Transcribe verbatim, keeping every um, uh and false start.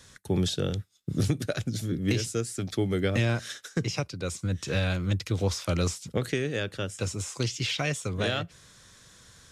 komische, wie ich, ist das, Symptome gehabt. Ja, ich hatte das mit, äh, mit Geruchsverlust. Okay, ja, krass. Das ist richtig scheiße, weil... Ja.